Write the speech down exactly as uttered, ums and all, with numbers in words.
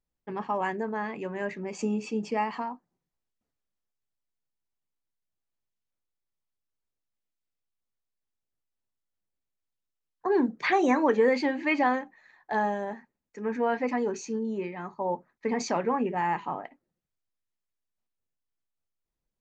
什么好玩的吗？有没有什么新兴趣爱好？嗯，攀岩我觉得是非常，呃，怎么说，非常有新意，然后非常小众一个爱好哎。